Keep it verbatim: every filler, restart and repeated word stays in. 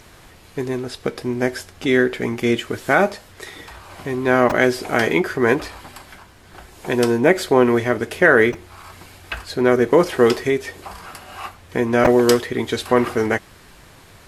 And then let's put the next gear to engage with that. And now as I increment, and then the next one we have the carry, so now they both rotate, and now we're rotating just one for the next.